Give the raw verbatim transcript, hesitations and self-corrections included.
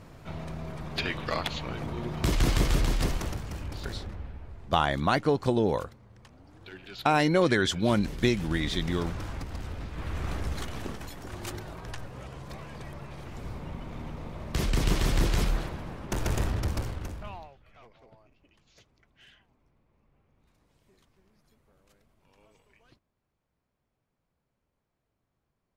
Take Rockside. By Michael Kalor. I know there's one big reason you're... Oh, come on.